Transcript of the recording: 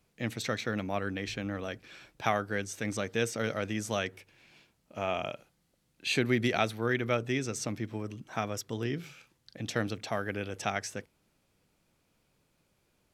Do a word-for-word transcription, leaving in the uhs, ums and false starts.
infrastructure in a modern nation, or like power grids, things like this? Are, are these like, uh, should we be as worried about these as some people would have us believe in terms of targeted attacks that